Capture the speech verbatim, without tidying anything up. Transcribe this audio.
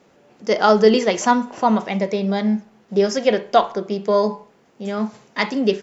the elderly like some form of entertainment they also get to talk to people you know I think they